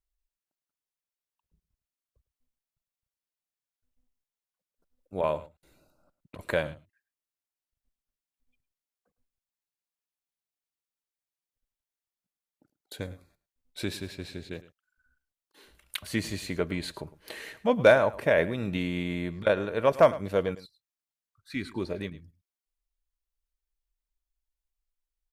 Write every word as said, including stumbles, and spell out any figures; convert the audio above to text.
Wow, ok. Sì, sì, sì, sì, sì, sì. Sì, sì, sì, capisco. Vabbè, ok, quindi beh, in realtà mi fa pensare. Sì, scusa, dimmi.